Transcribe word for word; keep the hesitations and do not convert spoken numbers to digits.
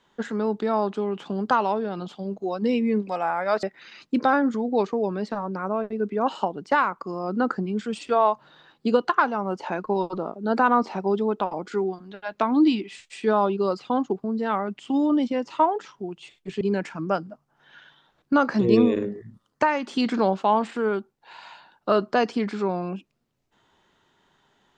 是没有必要就是从大老远的从国内运过来，而且一般如果说我们想要拿到一个比较好的价格，那肯定是需要一个大量的采购的，那大量采购就会导致我们在当地需要一个仓储空间，而租那些仓储其实是一定的成本的。那肯定嗯。代替这种方式，呃，代替这种